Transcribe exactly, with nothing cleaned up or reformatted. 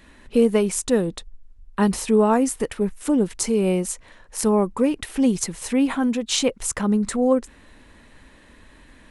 Here they stood, and through eyes that were full of tears, saw a great fleet of three hundred ships coming toward them.